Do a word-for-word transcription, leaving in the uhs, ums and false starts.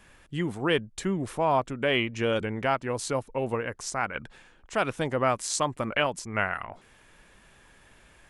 You've rid too far today, Judd, and got yourself overexcited. Try to think about something else now.